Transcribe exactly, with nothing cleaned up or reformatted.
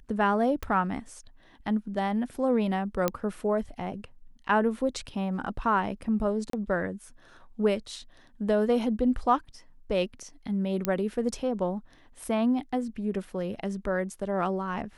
The valet promised, and then Florina broke her fourth egg, out of which came a pie composed of birds, which, though they had been plucked, baked, and made ready for the table, sang as beautifully as birds that are alive.